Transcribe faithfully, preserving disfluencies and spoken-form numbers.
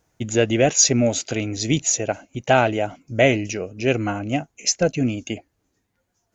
Realizza diverse mostre in Svizzera, Italia, Belgio, Germania e Stati Uniti.